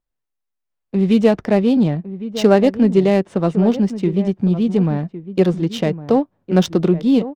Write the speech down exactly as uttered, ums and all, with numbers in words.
В виде откровения человек наделяется возможностью видеть невидимое и различать то, на что другие